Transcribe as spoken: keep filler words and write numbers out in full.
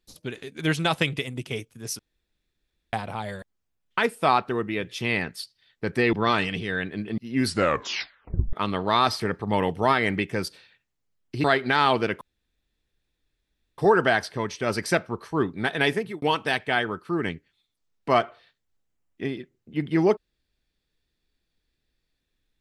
but it, there's nothing to indicate that this is bad hire. I thought there would be a chance that they Ryan here and, and, and use the on the roster to promote O'Brien, because he right now that a quarterback's coach does except recruit. And, and I think you want that guy recruiting, but you, you look